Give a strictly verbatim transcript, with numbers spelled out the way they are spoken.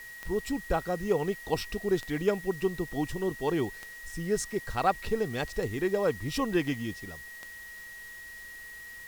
প্রচুর টাকা দিয়ে অনেক কষ্ট করে স্টেডিয়াম পর্যন্ত পৌঁছনোর পরেও সি এস কে খারাপ খেলে ম্যাচটা হেরে যাওয়ায় ভীষণ রেগে গিয়েছিলাম।